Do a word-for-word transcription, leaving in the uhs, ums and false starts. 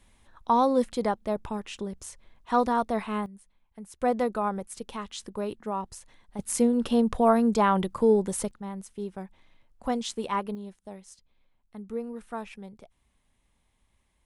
All lifted up their parched lips, held out their hands, and spread their garments to catch the great drops that soon came pouring down to cool the sick man's fever, quench the agony of thirst, and bring refreshment